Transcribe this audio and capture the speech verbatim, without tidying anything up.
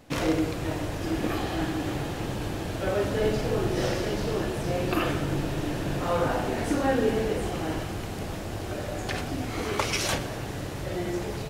All right. So when we did this one,